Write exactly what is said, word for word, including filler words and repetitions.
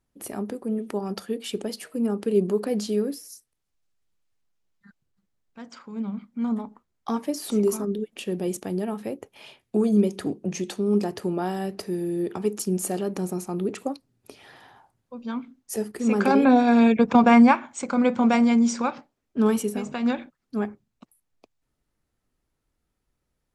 C'est un peu connu pour un truc. Je sais pas si tu connais un peu les bocadillos. Pas trop, non. Non, non. En fait, ce sont C'est des quoi? sandwichs euh, bah, espagnols, en fait, où ils mettent tout. Du thon, de la tomate. euh, En fait, c'est une salade dans un sandwich, quoi. Trop bien. Sauf que C'est comme Madrid... euh, le pambagna. C'est comme le pambagna niçois, Ouais, c'est mais ça. espagnol. Ouais.